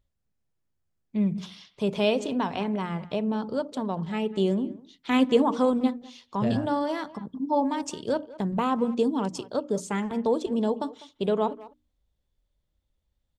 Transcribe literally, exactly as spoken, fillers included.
Ừ. Thế thế chị bảo em là em ờ, ướp trong vòng hai tiếng, hai tiếng hoặc hơn nha. Có những Dạ. nơi á, có những hôm á chị ướp tầm ba bốn tiếng, hoặc là chị ướp từ sáng đến tối chị mới nấu cơ. Thì đâu đó